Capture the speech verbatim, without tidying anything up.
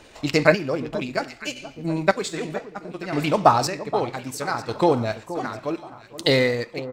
il tempranillo in turiga, e mh, da queste uve appunto teniamo il vino base che poi addizionato con, con alcol eh,